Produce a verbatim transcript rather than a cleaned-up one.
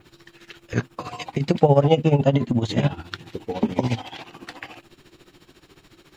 Itu powernya tuh yang tadi tuh bos ya. Itu powernya.